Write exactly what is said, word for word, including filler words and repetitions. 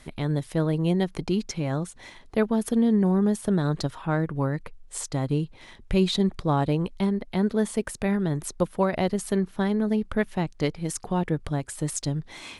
and the filling in of the details, there was an enormous amount of hard work, study, patient plotting, and endless experiments before Edison finally perfected his quadruplex system